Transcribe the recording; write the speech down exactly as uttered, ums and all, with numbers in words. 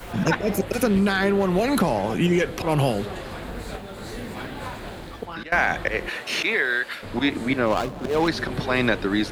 That's, that's a nine one one call. You get put on hold. Yeah, here we, we know I, I always complain that the reason